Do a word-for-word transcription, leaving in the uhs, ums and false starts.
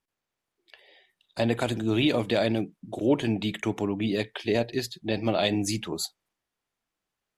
Eine Kategorie, auf der eine Grothendieck-Topologie erklärt ist, nennt man einen Situs.